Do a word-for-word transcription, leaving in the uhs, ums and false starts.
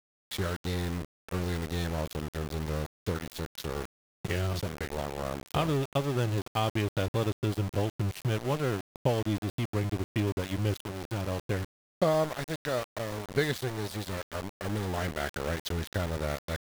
six-yard game early in the game, all of a sudden turns into thirty-six or yeah. some big long run. So. Other, other than his obvious athleticism, Dalton Schmidt, what are qualities does he bring to the field that you miss when he's not out there? Um, I think uh, uh, the biggest thing is he's our, our, our middle linebacker, right? So he's kind of that, that